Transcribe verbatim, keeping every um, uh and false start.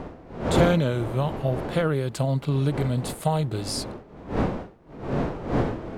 turnover of periodontal ligament fibers.